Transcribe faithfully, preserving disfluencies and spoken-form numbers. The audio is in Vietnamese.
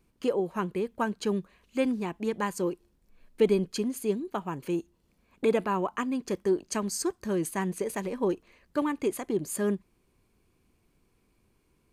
kiệu Hoàng đế Quang Trung lên nhà bia Ba Dội, về đền Chín Giếng và Hoàn Vị. Để đảm bảo an ninh trật tự trong suốt thời gian diễn ra lễ hội, Công an thị xã Bỉm Sơn